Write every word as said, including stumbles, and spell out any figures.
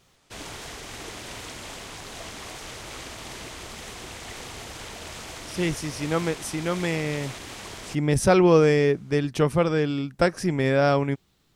Sí, sí, si no me, si no me, si me salvo de, del chofer del taxi me da un